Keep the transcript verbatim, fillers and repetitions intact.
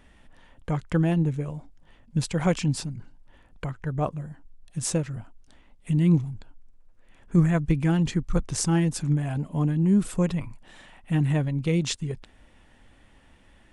Doctor Mandeville, Mister Hutchinson, Doctor Butler, et cetera, in England, who have begun to put the science of man on a new footing and have engaged the